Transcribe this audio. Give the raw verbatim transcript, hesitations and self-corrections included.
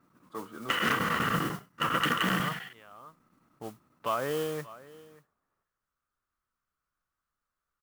Glaube ich, Industrie. Ja, ja. Wobei... Wobei